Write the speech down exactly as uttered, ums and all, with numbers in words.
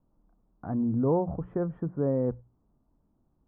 אני לא חושב שזה